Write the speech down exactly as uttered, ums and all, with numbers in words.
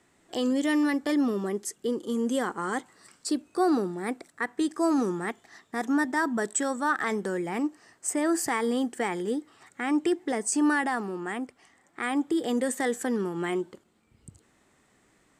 Environmental movements in India are Chipko movement, Apiko movement, Narmada Bachova Andolan, Save Salient Valley, Anti-Plachimada movement, Anti-Endosulfan movement.